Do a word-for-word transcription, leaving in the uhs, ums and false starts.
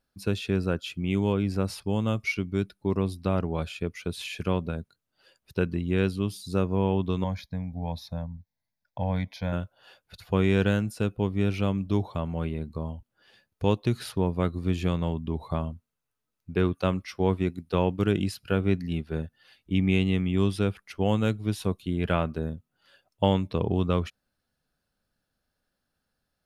Słońce się zaćmiło i zasłona przybytku rozdarła się przez środek. Wtedy Jezus zawołał donośnym głosem: Ojcze, w Twoje ręce powierzam ducha mojego. Po tych słowach wyzionął ducha. Był tam człowiek dobry i sprawiedliwy, imieniem Józef, członek Wysokiej Rady. On to udał się